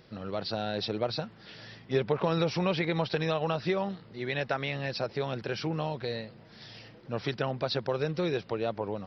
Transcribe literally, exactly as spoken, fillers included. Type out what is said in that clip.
No, el Barça es el Barça. Y después con el dos uno sí que hemos tenido alguna acción, y viene también esa acción, el tres uno, que nos filtra un pase por dentro, y después ya, pues bueno,